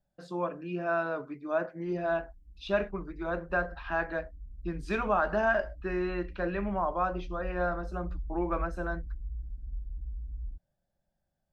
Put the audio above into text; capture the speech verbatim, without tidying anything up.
صور ليها، فيديوهات ليها، تشاركوا الفيديوهات بتاعة الحاجة، تنزلوا بعدها تتكلموا مع بعض شوية مثلًا في خروجة مثلًا.